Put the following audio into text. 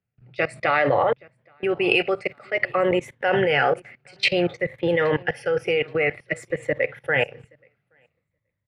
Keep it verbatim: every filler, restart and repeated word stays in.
just dialogue, you'll be able to click on these thumbnails to change the phenome associated with a specific frame.